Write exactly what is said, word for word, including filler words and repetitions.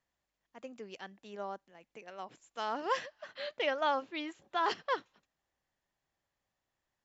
I think to be aunty lor like take a lot of stuff take a lot of free stuff